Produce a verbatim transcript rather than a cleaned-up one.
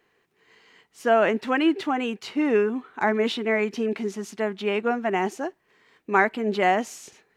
So in twenty twenty-two, our missionary team consisted of Diego and Vanessa, Mark and Jess,